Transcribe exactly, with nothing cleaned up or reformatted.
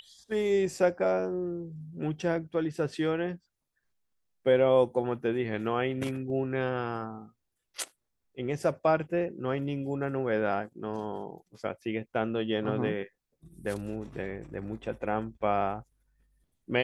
Sí, sacan muchas actualizaciones, pero como te dije, no hay ninguna, en esa parte no hay ninguna novedad, no, o sea, sigue estando lleno Ujú. de, de, mu- de- de mucha trampa.